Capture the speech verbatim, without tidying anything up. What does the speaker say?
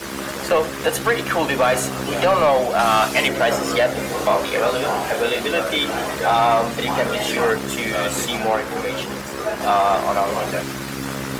So that's a pretty cool device. We don't know uh, any prices yet about the availability, um, but you can be sure to see more information uh, on our website.